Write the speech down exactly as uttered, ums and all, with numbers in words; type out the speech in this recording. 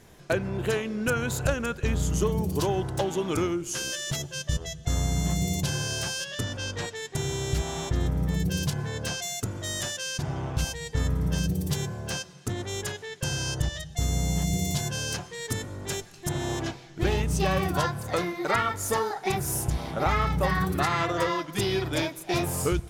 En geen neus en het is zo groot als een reus. Weet jij wat een raadsel is? Raad dan maar welk dier dit is. Het